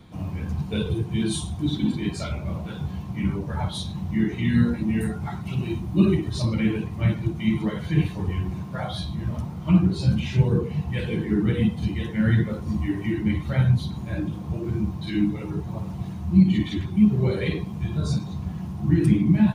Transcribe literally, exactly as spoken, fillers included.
that is, is going to be excited about that. You know, perhaps you're here and you're actually looking for somebody that might be the right fit for you. Perhaps you're not one hundred percent sure yet that you're ready to get married, but you're here to make friends and open to whatever God leads you to. Either way, it doesn't really matter.